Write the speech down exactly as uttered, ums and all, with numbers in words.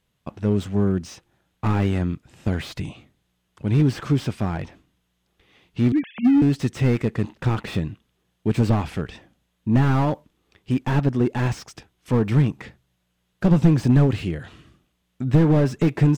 those words, "I am thirsty." When he was crucified, he refused to take a concoction which was offered. Now, he avidly asked for a drink. A couple of things to note here. There was a con-